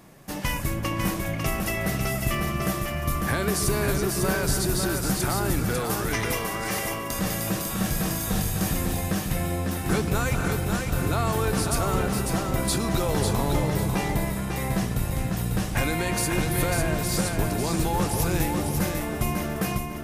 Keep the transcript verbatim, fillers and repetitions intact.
And he says at last just as the time bell rings, good night, good night, now it's time to go home. And it makes it fast with one more thing.